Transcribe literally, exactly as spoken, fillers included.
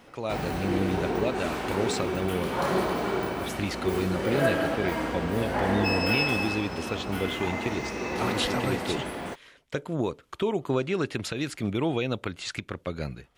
Доклада, не доклада, а опрос одного австрийского военнопленного, который, по моему, по моему мнению, вызовет достаточно большой интерес. Давайте, давайте. Так вот, кто руководил этим советским бюро военно-политической пропаганды?